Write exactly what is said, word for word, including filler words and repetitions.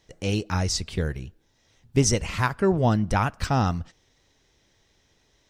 A I security. Visit hacker one dot com.